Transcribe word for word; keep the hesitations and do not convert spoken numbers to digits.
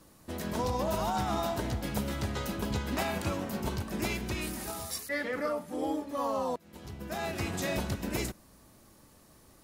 Che profumo!